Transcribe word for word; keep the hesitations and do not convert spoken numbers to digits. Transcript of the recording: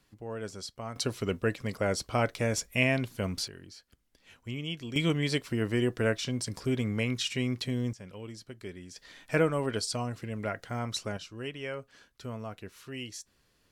Board as a sponsor for the Breaking the Glass podcast and film series. When you need legal music for your video productions, including mainstream tunes and oldies but goodies, head on over to songfreedom dot com slash radio to unlock your free